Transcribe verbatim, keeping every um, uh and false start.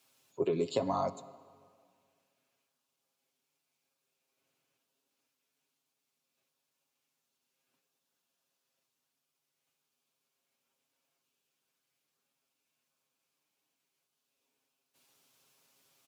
pure le chiamate.